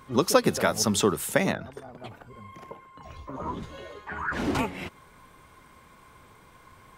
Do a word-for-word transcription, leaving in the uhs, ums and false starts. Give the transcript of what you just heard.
Looks like it's got some sort of fan.